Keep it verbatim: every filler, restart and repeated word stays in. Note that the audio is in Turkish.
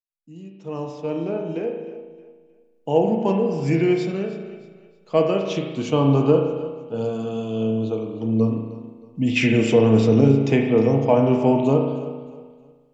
iyi transferlerle Avrupa'nın zirvesine kadar çıktı. Şu anda da eee, mesela bundan bir iki gün sonra mesela tekrardan Final Four'da